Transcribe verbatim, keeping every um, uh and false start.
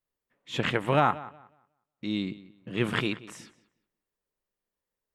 שחברה היא רווחית,